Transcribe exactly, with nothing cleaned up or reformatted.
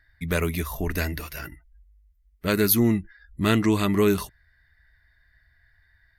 برای خوردن دادن. بعد از اون من رو همراه خ...